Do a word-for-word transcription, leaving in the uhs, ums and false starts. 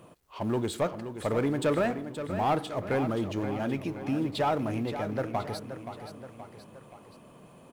ہم لوگ اس وقت فروری میں چل رہے ہیں، مارچ اپریل مئی جون یعنی کہ تین چار مہینے کے اندر پاکستان